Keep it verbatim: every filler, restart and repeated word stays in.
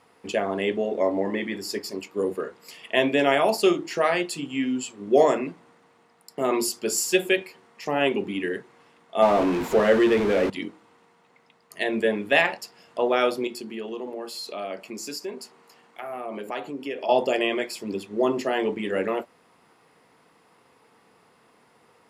inch Allen Able, um, or maybe the six inch Grover. And then I also try to use one um, specific triangle beater um, for everything that I do. And then that allows me to be a little more uh, consistent. Um, if I can get all dynamics from this one triangle beater, I don't have